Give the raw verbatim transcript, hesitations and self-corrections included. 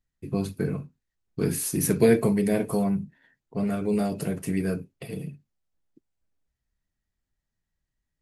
hijos, pero pues si se puede combinar con, con alguna otra actividad. eh,